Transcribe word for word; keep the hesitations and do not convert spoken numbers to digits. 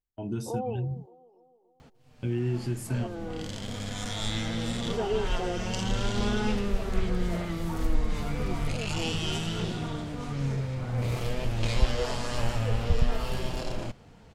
En deux semaines. Oh, Oui, je sais. euh, vous avez incroyable.